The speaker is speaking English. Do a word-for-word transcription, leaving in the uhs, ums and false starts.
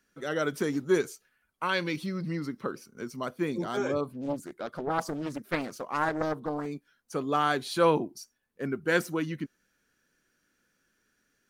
I got to tell you this. I am a huge music person. It's my thing. I love music. A colossal music fan. So I love going to live shows. And the best way you can